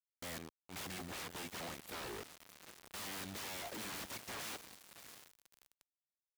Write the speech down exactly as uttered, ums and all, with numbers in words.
and maybe widely going forward. And, uh, you know, I think that's